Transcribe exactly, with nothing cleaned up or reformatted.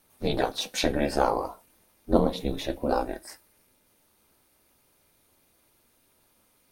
Widać, przegryzała, domyślił się kulawiec.